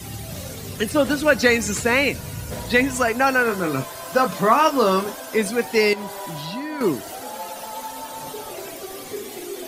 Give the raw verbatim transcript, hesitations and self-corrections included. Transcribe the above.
And so this is what James is saying. James is like, no, no, no, no, no. The problem is within you.